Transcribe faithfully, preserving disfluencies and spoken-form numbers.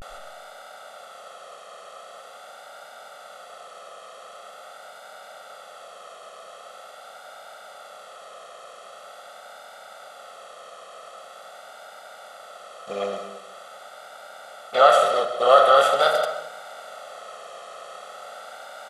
Hum. Eu acho, eu, eu acho que deve